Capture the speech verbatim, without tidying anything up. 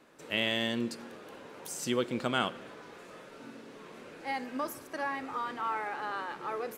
and see what can come out. And most of the time on our, uh, our website,